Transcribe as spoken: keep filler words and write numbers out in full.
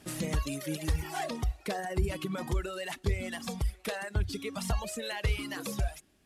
ser vivir. Cada día que me acuerdo de las penas, cada noche que pasamos en la arena,